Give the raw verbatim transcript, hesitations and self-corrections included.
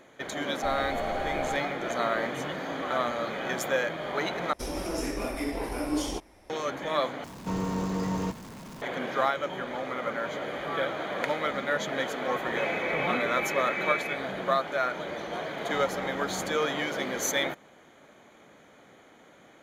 Two designs, the Bing Zing designs, um, is that weight in the club, it can drive up your moment of inertia. Okay. The moment of inertia makes it more forgiving. Mm-hmm. I mean, that's what Carson brought that to us. I mean, we're still using the same